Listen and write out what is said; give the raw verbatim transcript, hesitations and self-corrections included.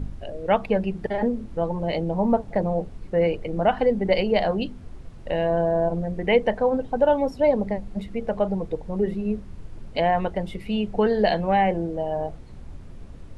آه، راقية جدا، رغم ان هم كانوا في المراحل البدائية قوي. آه، من بداية تكون الحضارة المصرية ما كانش فيه التقدم التكنولوجي، آه، ما كانش فيه كل انواع